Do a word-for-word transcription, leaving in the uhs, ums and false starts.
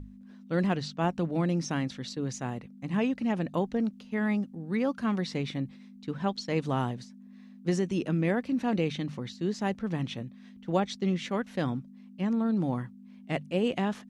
Learn how to spot the warning signs for suicide and how you can have an open, caring, real conversation to help save lives. Visit the American Foundation for Suicide Prevention to watch the new short film and learn more at A F